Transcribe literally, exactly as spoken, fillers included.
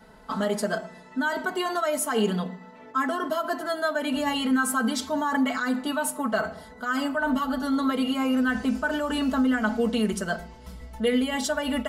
മരിച്ചത്. നാൽപ്പത്തിയൊന്ന് വയസ്സായിരുന്നു. അടൂർ ഭാഗത്തു നിന്ന് വരികയായിരുന്ന സതീഷ് കുമാറിന്റെ ആക്ടിവ സ്കൂട്ടർ കായംകുളം ഭാഗത്തു നിന്നും വരികയായിരുന്ന ടിപ്പർ ലോറിയും തമ്മിലാണ് കൂട്ടിയിടിച്ചത്. വെള്ളിയാഴ്ച വൈകിട്ട്